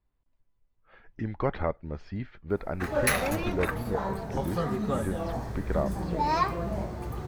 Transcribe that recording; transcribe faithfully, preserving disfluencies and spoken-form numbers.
Im Gotthardmassiv wird eine zehn Punkte Lawine ausgelöst, die den Zug begraben soll.